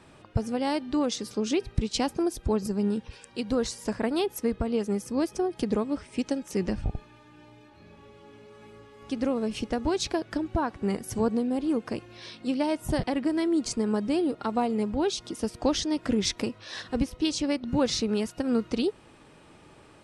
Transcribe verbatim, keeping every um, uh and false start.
позволяет дольше служить при частом использовании и дольше сохранять свои полезные свойства кедровых фитонцидов. Кедровая фитобочка компактная, с водной морилкой, является эргономичной моделью овальной бочки со скошенной крышкой, обеспечивает больше места внутри